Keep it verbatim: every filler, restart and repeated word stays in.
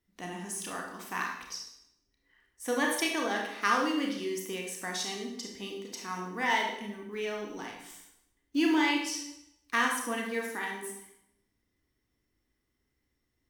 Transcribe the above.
than a historical fact. So let's take a look how we would use the expression to paint the town red in real life. You might ask one of your friends,